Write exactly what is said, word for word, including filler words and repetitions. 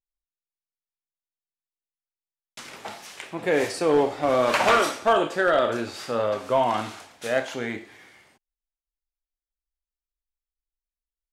Okay, so uh, part, of, part of the tear out is uh, gone. They actually